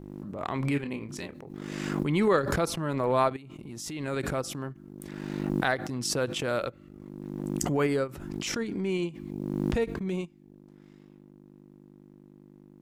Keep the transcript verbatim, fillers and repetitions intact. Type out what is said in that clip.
But I'm giving an example. When you are a customer in the lobby, you see another customer act in such a way of treat me, pick me,